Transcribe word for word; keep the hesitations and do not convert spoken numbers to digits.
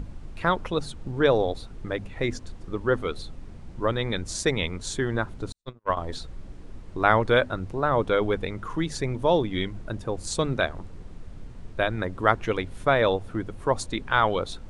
Countless rills make haste to the rivers, running and singing soon after sunrise, louder and louder with increasing volume until sundown. Then they gradually fail through the frosty hours